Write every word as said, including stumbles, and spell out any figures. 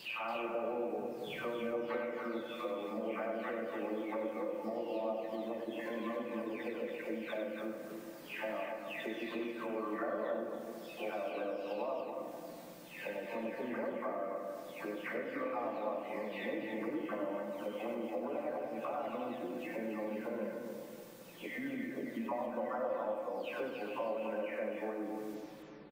If you, if you don't know how to also,